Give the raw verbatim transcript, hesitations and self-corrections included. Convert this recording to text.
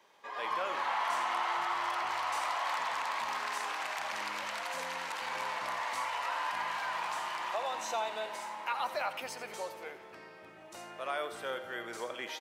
They don't. Come on, Simon. I, I think I'll kiss him if he goes through. But I also agree with what Alicia